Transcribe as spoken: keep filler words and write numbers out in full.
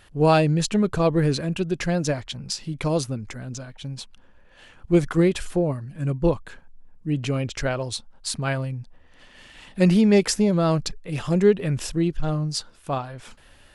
Why, Mister Micawber has entered the transactions, he calls them transactions, with great form in a book, rejoined Traddles, smiling, and he makes the amount a hundred and three pounds five.